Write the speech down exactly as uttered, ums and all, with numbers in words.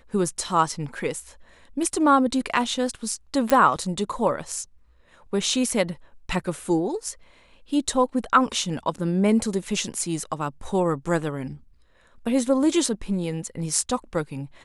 who was tart and crisp, Mister Marmaduke Ashurst was devout and decorous. Where she said, "Pack of fools," he talked with unction of the mental deficiencies of our poorer brethren. But his religious opinions and his stockbroking